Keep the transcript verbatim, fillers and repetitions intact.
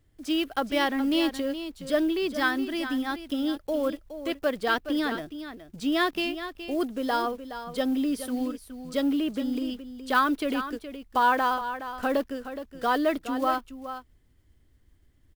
जीव अभयारण्यें च जंगली जानवरें दियां केईं होर ते प्रजातियां न, जि'यां के ऊदबिलाव, जंगली सूर, जंगली बिल्ली, चाम चड़िक्क, पाढ़ा, खड़क, गालड़ चूहा।